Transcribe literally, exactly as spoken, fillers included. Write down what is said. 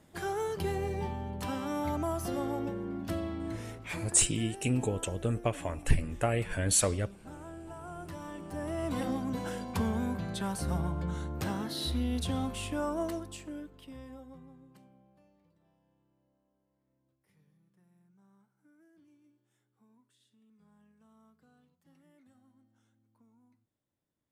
下次經過佐敦不妨停低享受一